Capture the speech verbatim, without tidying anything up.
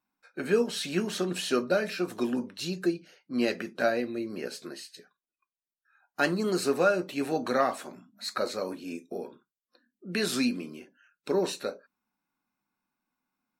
вел Сьюсон все дальше вглубь дикой, необитаемой местности. «Они называют его графом», — сказал ей он. «Без имени, просто